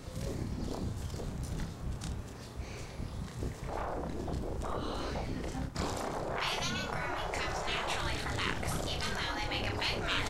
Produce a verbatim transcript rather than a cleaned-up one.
Bathing and grooming comes naturally for ducks, even though they make a big mess